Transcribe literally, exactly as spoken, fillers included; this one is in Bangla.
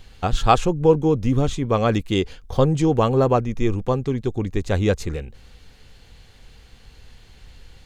শাসকবর্গ দ্বিভাষী বাঙালিকে খঞ্জ বাংলাবাদীতে রূপান্তরিত করিতে চাহিয়াছিলেন